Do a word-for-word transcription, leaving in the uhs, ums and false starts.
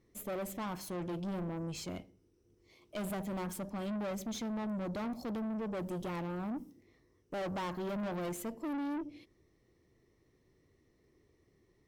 استرس و افسردگی ما میشه. عزت نفس پایین باعث میشه ما مدام خودمون رو با دیگران با بقیه مقایسه کنیم